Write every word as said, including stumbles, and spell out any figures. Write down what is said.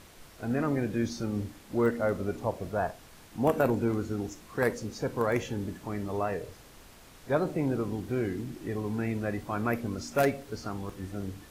And then I'm going to do some work over the top of that. And what that'll do is it'll create some separation between the layers. The other thing that it'll do, it'll mean that if I make a mistake for some reason,